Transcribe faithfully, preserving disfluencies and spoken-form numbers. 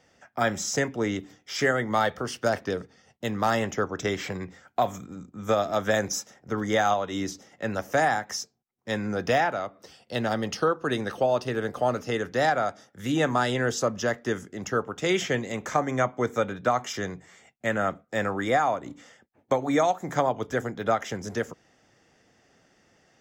I'm simply sharing my perspective and my interpretation of the events, the realities, and the facts and the data, and I'm interpreting the qualitative and quantitative data via my intersubjective interpretation and coming up with a deduction and a and a reality. But we all can come up with different deductions and different